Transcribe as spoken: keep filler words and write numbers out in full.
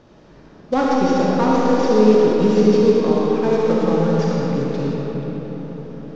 What is the fastest way to visit tool of high-performance computing?